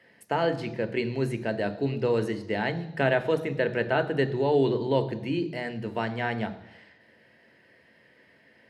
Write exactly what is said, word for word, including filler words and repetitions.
nostalgică prin muzica de acum douăzeci de ani, care a fost interpretată de duoul Loc D and Vanyanya.